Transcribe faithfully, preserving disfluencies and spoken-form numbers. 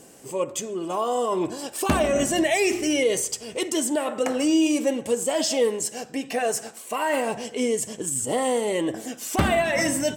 For too long, Fire is an atheist. It does not believe in possessions because Fire is Zen. Fire is the